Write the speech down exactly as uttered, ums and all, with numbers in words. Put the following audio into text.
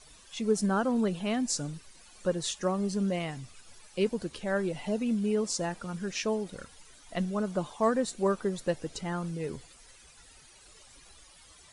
She was not only handsome, but as strong as a man, able to carry a heavy meal sack on her shoulder, and one of the hardest workers that the town knew.